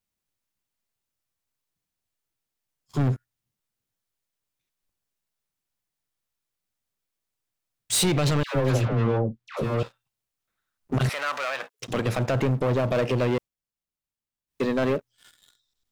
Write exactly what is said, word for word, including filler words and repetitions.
Mm. Sí, pásame la ubicación. Más que nada, por a ver, porque falta tiempo ya para que lo lleve al veterinario.